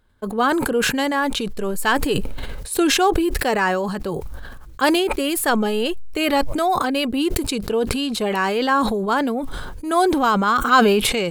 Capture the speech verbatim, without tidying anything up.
ભગવાન કૃષ્ણના ચિત્રો સાથે સુશોભિત કરાયો હતો અને તે સમયે તે રત્નો અને ભીંતચિત્રોથી જડાયેલા હોવાનું નોંધવામાં આવે છે.